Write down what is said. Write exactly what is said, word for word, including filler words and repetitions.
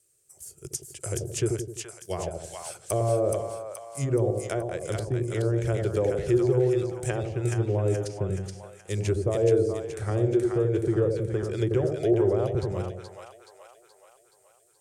It's, uh, just, just wow. Uh, you know, I, I, I'm seeing Aaron kind of develop his own passions and likes, and, and Josiah's kind of starting to figure out some things, and they don't overlap as much.